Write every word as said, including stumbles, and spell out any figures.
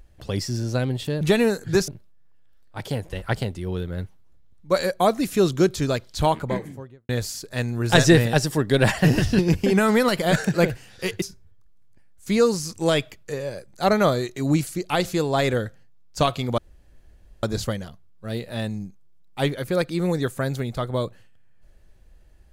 places as I'm in shit. Genuinely, this I can't think. I can't deal with it, man. But it oddly feels good to like talk about forgiveness and resentment, as if as if we're good at it. You know what I mean? Like, like it feels like uh, I don't know. We feel, I feel lighter talking about this right now, right? And I, I feel like even with your friends, when you talk about